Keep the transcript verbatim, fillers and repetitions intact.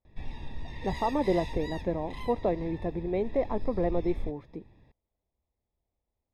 La fama della tela, però, portò inevitabilmente al problema dei furti.